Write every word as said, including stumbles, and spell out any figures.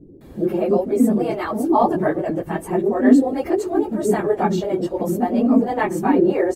U K will recently announced all Department of Defense headquarters will make a twenty percent reduction in total spending over the next five years